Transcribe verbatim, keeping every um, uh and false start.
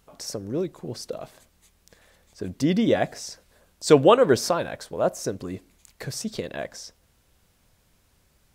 some really cool stuff. So d dx, so one over sine x, well, that's simply cosecant x.